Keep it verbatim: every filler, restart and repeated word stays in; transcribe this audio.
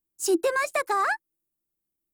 知ってましたか？